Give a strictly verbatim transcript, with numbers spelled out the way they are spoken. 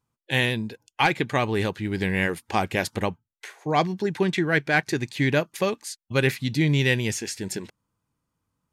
And I could probably help you with your narrative podcast, but I'll probably point you right back to the Queued Up folks. But if you do need any assistance in